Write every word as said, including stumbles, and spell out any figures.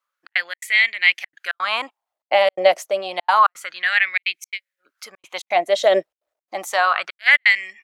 I listened and I kept going. And next thing you know, I said, you know what, I'm ready to, to make this transition. And so I did, and